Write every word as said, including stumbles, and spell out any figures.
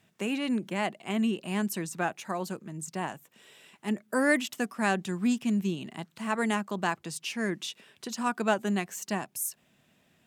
they didn't get any answers about Charles Oatman's death and urged the crowd to reconvene at Tabernacle Baptist Church to talk about the next steps.